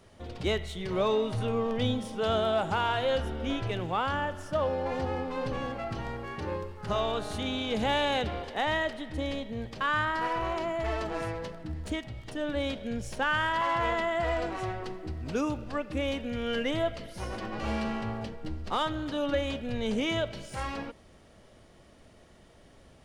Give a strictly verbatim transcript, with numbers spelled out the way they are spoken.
Yet she rose to reach the highest peak in white soul, 'cause she had agitating eyes, titillating sighs, lubricating lips, undulating hips,